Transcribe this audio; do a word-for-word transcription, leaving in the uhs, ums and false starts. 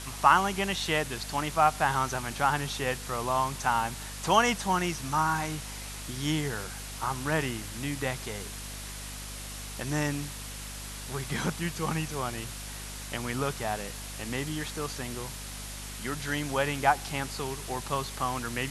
I'm finally gonna shed those twenty-five pounds I've been trying to shed for a long time. twenty twenty's my year. I'm ready, new decade. And then we go through twenty twenty and we look at it, and maybe you're still single. Your dream wedding got canceled or postponed, or maybe